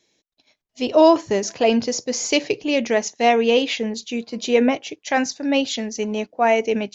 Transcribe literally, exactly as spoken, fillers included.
The authors claim to specifically address variations due to geometric transformations in the acquired images.